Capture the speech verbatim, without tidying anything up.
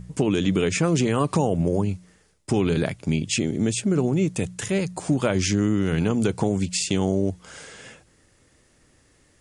pour le libre-échange et encore moins pour le lac Meach. M. Mulroney était très courageux, un homme de conviction.